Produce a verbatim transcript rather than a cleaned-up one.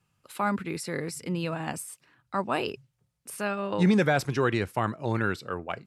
farm producers in the U S are white. So you mean the vast majority of farm owners are white?